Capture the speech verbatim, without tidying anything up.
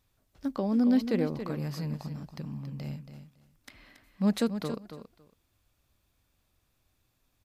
なんか女の人よりは分かりやすいのかなって思うんで、もうちょっと